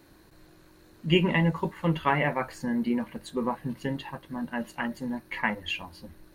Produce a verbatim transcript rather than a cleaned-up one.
Gegen eine Gruppe von drei Erwachsenen, die noch dazu bewaffnet sind, hat man als Einzelner keine Chance.